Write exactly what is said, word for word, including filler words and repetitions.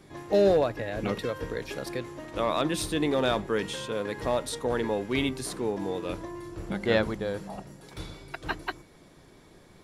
Oh, okay, I knocked two off the bridge, that's good. No, I'm just sitting on our bridge, so they can't score anymore. We need to score more, though. Okay. Yeah, we do.